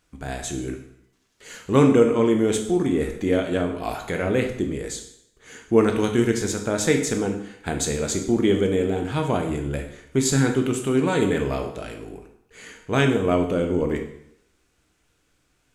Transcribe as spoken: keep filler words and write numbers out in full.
pääsyyn. London oli myös purjehtija ja ahkera lehtimies. Vuonna tuhatyhdeksänsataaseitsemän hän seilasi purjeveneellään Havaijille, missä hän tutustui lainelautailuun. Lainelautailu oli